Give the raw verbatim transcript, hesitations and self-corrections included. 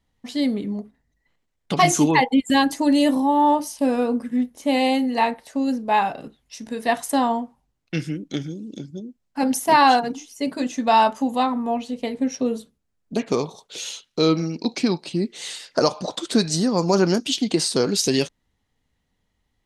J'ai aimé, moi. Tant pis Après, si pour eux. t'as des intolérances euh, au gluten, lactose, bah, tu peux faire ça, hein. Mhm, mhm, mhm. Comme ça, euh, Ok. tu sais que tu vas pouvoir manger quelque chose. D'accord. Euh, ok, ok. Alors, pour tout te dire, moi j'aime bien pique-niquer seul, c'est-à-dire